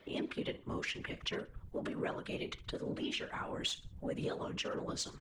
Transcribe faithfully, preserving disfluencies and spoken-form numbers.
The impudent motion picture will be relegated to the leisure hours with yellow journalism.